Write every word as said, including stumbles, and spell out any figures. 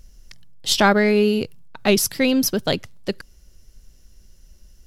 strawberry ice creams with like the